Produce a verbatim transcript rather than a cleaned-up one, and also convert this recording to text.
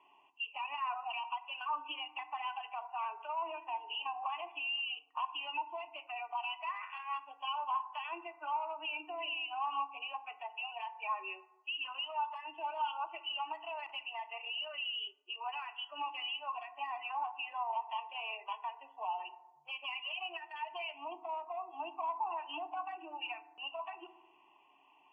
Y Sagrado, la parte más occidental para acá, el Cauca Antonio, Sandino, Juárez, sí ha sido más fuerte, pero para acá han azotado bastante todos los vientos y no hemos tenido afectación, gracias a Dios. Sí, yo vivo a tan solo a doce kilómetros de Pinar del Río y, y bueno, aquí como te digo, gracias a Dios ha sido bastante, bastante suave. Desde ayer en la tarde muy poco, muy poco, muy poca lluvia, muy poca lluvia.